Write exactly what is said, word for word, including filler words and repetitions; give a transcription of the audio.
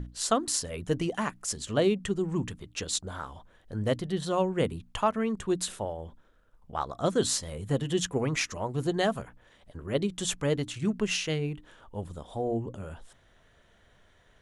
Some say that the axe is laid to the root of it just now, and that it is already tottering to its fall, while others say that it is growing stronger than ever, and ready to spread its upas shade over the whole earth.